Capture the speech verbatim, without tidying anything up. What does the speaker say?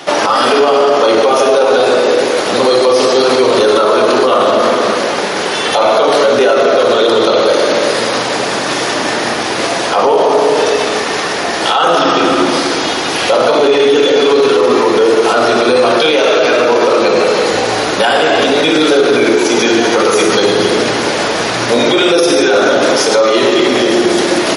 ആലുവ ബൈപ്പാസിന്റെ അവിടെ ഇന്ന് ബൈപ്പാസ് എന്താ അവിടെ എത്തുമ്പോഴാണ് തർക്കം രണ്ട് യാത്രക്കാർ തർക്കം. അപ്പോ ആ ജീപ്പിൽ തർക്കം പരിഹരിക്കൽ എഴുപത്തിരണ്ടുകൊണ്ട് ആ ജീപ്പിലെ മറ്റൊരു യാത്രക്കാരുടെ പുറത്തിറങ്ങുന്നത് ഞാൻ ഇന്ത്യയിലെ സീറ്റിൽ പെട്ട സീറ്റിലേക്ക് മുമ്പിലുള്ള സീറ്റിലാണ്